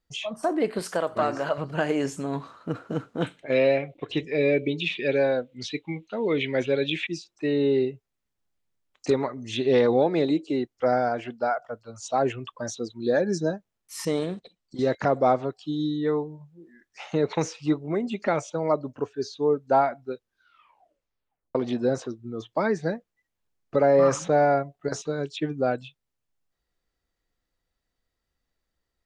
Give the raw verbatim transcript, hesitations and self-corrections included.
Eu não sabia que os cara Mas pagava pra isso não. É, porque é bem dif era não sei como tá hoje, mas era difícil ter ter uma ge eh, homem ali que pra ajudar, pra dançar junto com essas mulheres, né. Sim. E acabava que eu eu consegui alguma indicação lá do professor da da aula de dança dos meus pais, né, pra Aham. essa pra essa atividade.